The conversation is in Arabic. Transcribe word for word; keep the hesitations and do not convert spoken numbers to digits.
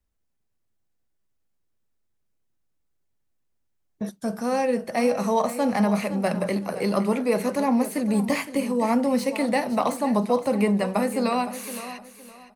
افتكرت، ايوه، هو اصلا انا بحب ب- ال- الادوار اللي بيبقى فيها طالع ممثل بيتهته وعنده مشاكل، ده بقى اصلا بتوتر جدا، بحس اللي هو